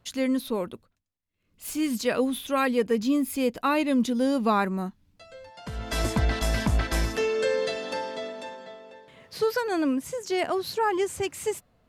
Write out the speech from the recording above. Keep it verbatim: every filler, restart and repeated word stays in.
görüşlerini sorduk. Sizce Avustralya'da cinsiyet ayrımcılığı var mı? Suzan Hanım, sizce Avustralya seksist